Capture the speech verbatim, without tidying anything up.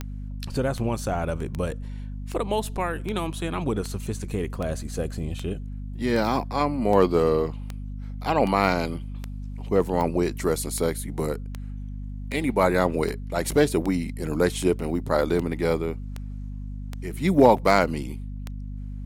So that's one side of it. But for the most part, you know what I'm saying, I'm with a sophisticated, classy, sexy and shit. Yeah, I, I'm more the, I don't mind whoever I'm with dressing sexy, but anybody I'm with, like especially we in a relationship and we probably living together, if you walk by me